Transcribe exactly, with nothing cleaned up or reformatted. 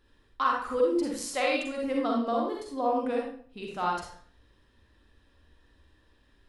I couldn't have stayed with him a moment longer, he thought.